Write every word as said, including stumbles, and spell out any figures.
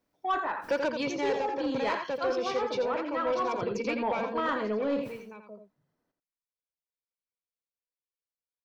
Как объясняют авторы проекта, то увещевание можно определить по одному из признаков.